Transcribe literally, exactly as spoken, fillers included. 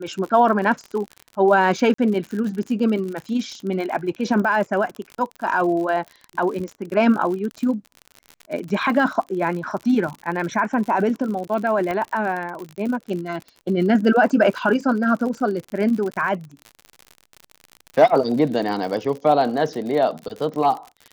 مش مطور من نفسه، هو شايف ان الفلوس بتيجي من مفيش من الابليكيشن بقى، سواء تيك توك او او انستجرام او يوتيوب. دي حاجه يعني خطيره. انا مش عارفه انت قابلت الموضوع ده ولا لا قدامك، ان ان الناس دلوقتي بقت حريصه انها توصل للترند وتعدي. فعلا جدا، يعني بشوف فعلا الناس اللي هي بتطلع